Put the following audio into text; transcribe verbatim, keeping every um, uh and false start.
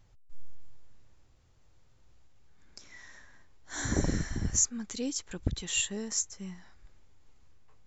смотреть про путешествия